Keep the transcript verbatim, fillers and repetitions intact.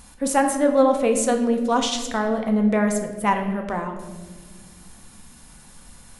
Her sensitive little face suddenly flushed scarlet and embarrassment sat on her brow.